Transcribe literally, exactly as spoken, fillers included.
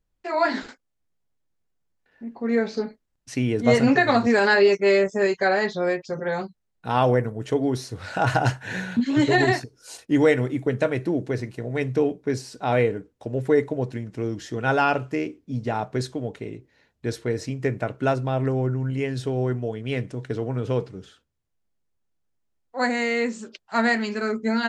Qué bueno, qué curioso. Sí, es Y eh, bastante nunca he conocido a interesante. nadie que se dedicara a eso, de hecho, creo. Ah, bueno, mucho gusto. Mucho gusto. Y bueno, y cuéntame tú, pues, ¿en qué momento, pues, a ver, cómo fue como tu introducción al arte y ya, pues, como que después intentar plasmarlo en un lienzo en movimiento, que somos nosotros? Pues, a ver, mi introducción